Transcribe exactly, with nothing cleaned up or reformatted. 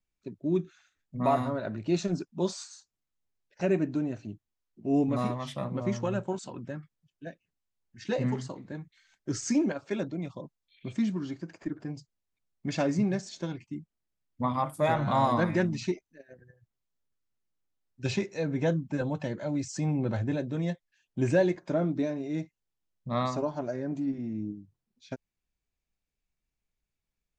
كود، بعرف اه. اعمل ابلكيشنز، بص خارب الدنيا فيه. ما ما ومفيش شاء مفيش ولا الله. فرصه قدام، مش لاقي مش لاقي مم. فرصه قدام. الصين مقفله الدنيا خالص، مفيش بروجكتات كتير بتنزل، مش عايزين ناس تشتغل كتير. ما حرفيا فده اه بجد يعني. شيء، ده شيء بجد متعب قوي. الصين مبهدله الدنيا، لذلك ترامب يعني ايه اه. بصراحه الايام دي